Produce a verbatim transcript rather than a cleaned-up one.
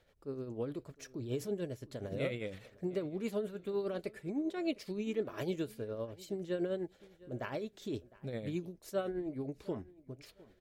그 월드컵 축구 예선전 했었잖아요. 예, 예. 근데 우리 선수들한테 굉장히 주의를 많이 줬어요. 심지어는 나이키, 네. 미국산 용품, 뭐 축,